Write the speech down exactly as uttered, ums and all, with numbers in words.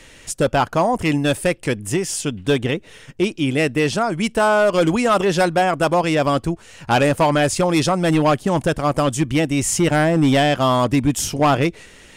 Par contre, il ne fait que dix degrés et il est déjà huit heures. Louis-André Jalbert, d'abord et avant tout, à l'information. Les gens de Maniwaki ont peut-être entendu bien des sirènes hier en début de soirée.